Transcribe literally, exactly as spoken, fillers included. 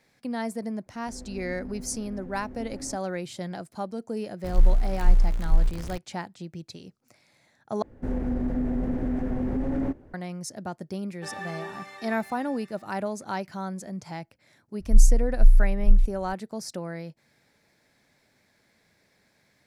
Recognize that in the past year, we've seen the rapid acceleration of publicly available A I technologies like ChatGPT. A lot of warnings about the dangers of A I. In our final week of Idols, Icons, and Tech, we considered a framing theological story